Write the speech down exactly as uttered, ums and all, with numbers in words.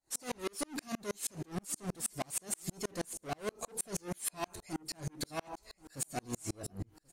Aus der Lösung kann durch Verdunstung des Wassers wieder das blaue Kupfersulfat-Pentahydrat kristallisieren.